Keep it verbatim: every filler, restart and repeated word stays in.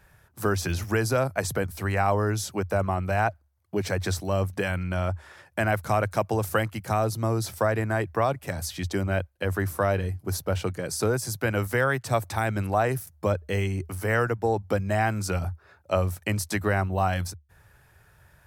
versus R Z A. I spent three hours with them on that, which I just loved. And uh, and I've caught a couple of Frankie Cosmo's Friday night broadcasts. She's doing that every Friday with special guests. So this has been a very tough time in life, but a veritable bonanza of Instagram lives.